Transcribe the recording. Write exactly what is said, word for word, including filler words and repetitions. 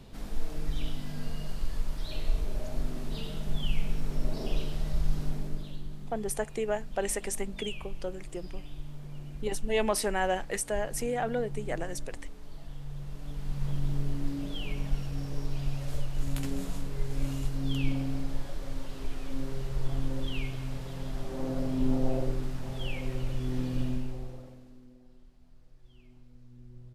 Cuando está activa, parece que está en crico todo el tiempo. Y es muy emocionada. Está, sí, hablo de ti, ya la desperté.